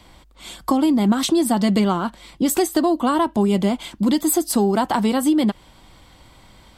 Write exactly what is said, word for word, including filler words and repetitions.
Koli, nemáš mě za debila? Jestli s tebou Klára pojede, budete se courat a vyrazíme na...